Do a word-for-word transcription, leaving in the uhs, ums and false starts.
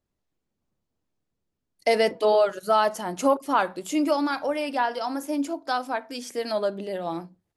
Evet, doğru, zaten çok farklı. Çünkü onlar oraya geldi ama senin çok daha farklı işlerin olabilir o an.